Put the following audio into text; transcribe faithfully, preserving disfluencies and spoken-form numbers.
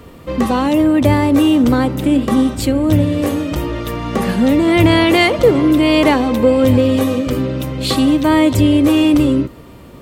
વાળુડાને માત હી ચોળે, ઘણણ ડુંગરા બોલે, શિવાજીને